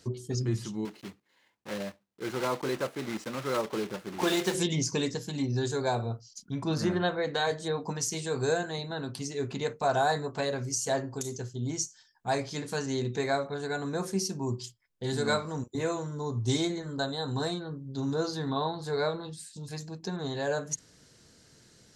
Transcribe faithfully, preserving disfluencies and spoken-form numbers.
Facebook. Facebook. É. Eu jogava Colheita Feliz. Você não jogava Colheita Feliz? Colheita Feliz, Colheita Feliz, eu jogava. Inclusive, é. na verdade, eu comecei jogando e, mano, eu, quis, eu queria parar e meu pai era viciado em Colheita Feliz. Aí o que ele fazia? Ele pegava pra jogar no meu Facebook. Ele jogava no meu, no dele, no da minha mãe, no dos meus irmãos, jogava no, no Facebook também. Ele era